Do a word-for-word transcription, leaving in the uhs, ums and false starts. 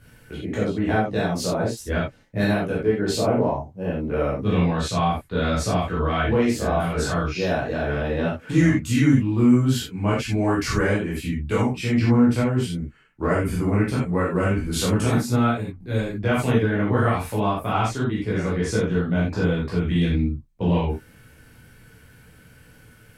because we have downsized yeah. and have the bigger sidewall and uh, a little more soft, uh, softer ride. Way softer. Not as harsh. Yeah, yeah, yeah, yeah. Do you do you lose much more tread if you don't change your winter tires and ride through the winter time, ride through the summertime? It's not uh, definitely they're gonna wear off a lot faster because, like I said, they're meant to to be in below